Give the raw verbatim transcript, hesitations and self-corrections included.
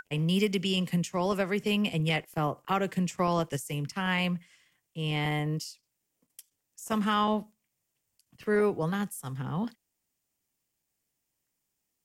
I needed to be in control of everything and yet felt out of control at the same time. And somehow through, well, not somehow,